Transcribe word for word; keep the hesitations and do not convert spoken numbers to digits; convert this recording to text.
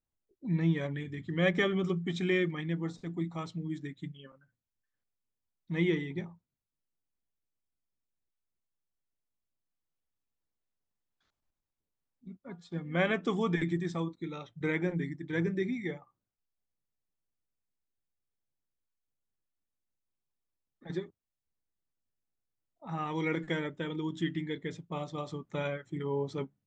नहीं यार, नहीं देखी मैं। क्या अभी मतलब पिछले महीने भर से कोई खास मूवीज देखी नहीं है मैंने। नहीं आई है क्या? अच्छा, मैंने तो वो देखी थी साउथ की, लास्ट ड्रैगन देखी थी। ड्रैगन देखी क्या? अच्छा। हाँ, वो लड़का रहता है, मतलब वो चीटिंग करके ऐसे पास वास होता है, फिर वो सब